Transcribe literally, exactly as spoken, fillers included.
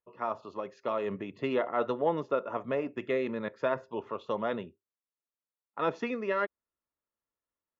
broadcasters like Sky and B T are the ones that have made the game inaccessible for so many. And I've seen the argument